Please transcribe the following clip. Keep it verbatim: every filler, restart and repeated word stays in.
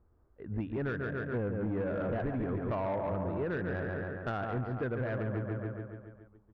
the internet, uh, the uh, video call on the internet, uh, instead of having to